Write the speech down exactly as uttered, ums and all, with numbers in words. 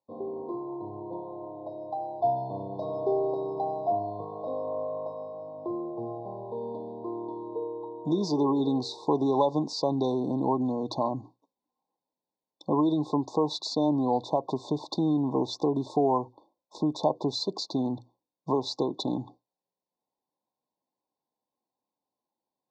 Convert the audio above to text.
These are the readings for the eleventh Sunday in Ordinary Time. A reading from First Samuel chapter fifteen, verse thirty-four, through chapter sixteen, verse thirteen.